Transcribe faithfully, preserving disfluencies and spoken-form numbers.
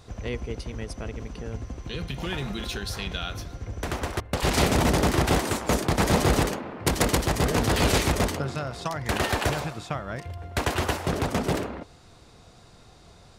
A F K teammate's about to get me killed. Yeah, people in wheelchairs say that. There's a S A R here. You guys hit the S A R, right?